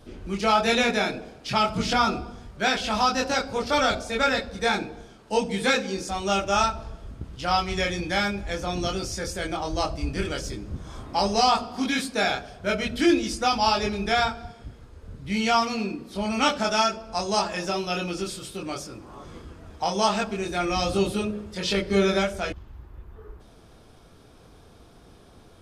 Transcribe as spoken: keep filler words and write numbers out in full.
mücadele eden, çarpışan ve şehadete koşarak, severek giden o güzel insanlar da camilerinden ezanların seslerini Allah dindirmesin. Allah Kudüs'te ve bütün İslam aleminde dünyanın sonuna kadar Allah ezanlarımızı susturmasın. Allah hepinizden razı olsun. Teşekkür eder.